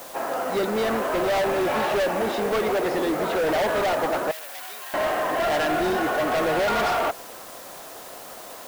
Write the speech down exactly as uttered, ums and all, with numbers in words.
Y el M I E M tenía un edificio muy simbólico que es el edificio de la ópera, pocas cuadras de aquí, Sarandí y Juan Carlos Gómez.